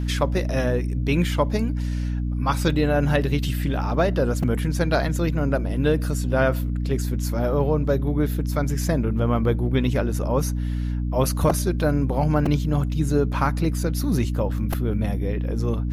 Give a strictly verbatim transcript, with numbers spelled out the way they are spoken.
Shopping, äh, Bing Shopping, machst du dir dann halt richtig viel Arbeit, da das Merchant Center einzurichten und am Ende kriegst du da Klicks für zwei Euro und bei Google für zwanzig Cent. Und wenn man bei Google nicht alles aus, auskostet, dann braucht man nicht noch diese paar Klicks dazu sich kaufen für mehr Geld. Also